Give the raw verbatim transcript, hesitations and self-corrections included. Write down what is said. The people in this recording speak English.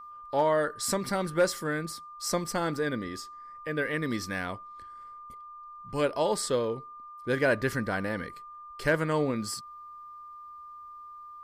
are sometimes best friends, sometimes enemies, and they're enemies now. But also, they've got a different dynamic. Kevin Owens